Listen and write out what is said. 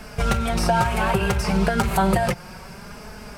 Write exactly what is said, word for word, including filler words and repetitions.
眼沙哑已经奔放的